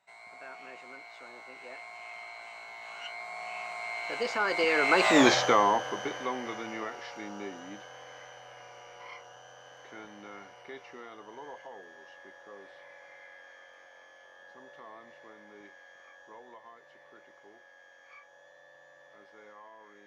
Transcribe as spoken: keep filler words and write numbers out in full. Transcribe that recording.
about measurements or anything yet. So this idea of making the staff a bit longer than you actually need can uh, get you out of a lot of holes, because sometimes when the roller heights are critical, as they are in